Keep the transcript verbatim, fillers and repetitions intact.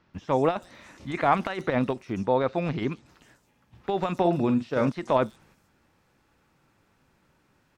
素啦，以減低病毒傳播嘅風險。部分部門常設代